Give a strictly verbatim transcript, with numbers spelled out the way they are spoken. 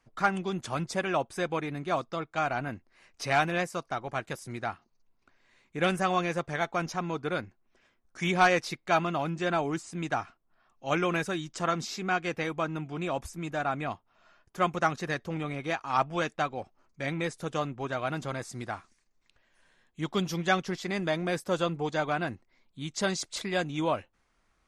북한군 전체를 없애버리는 게 어떨까라는 제안을 했었다고 밝혔습니다. 이런 상황에서 백악관 참모들은 귀하의 직감은 언제나 옳습니다. 언론에서 이처럼 심하게 대우받는 분이 없습니다라며 트럼프 당시 대통령에게 아부했다고 맥메스터 전 보좌관은 전했습니다. 육군 중장 출신인 맥메스터 전 보좌관은 이천십칠 년 이월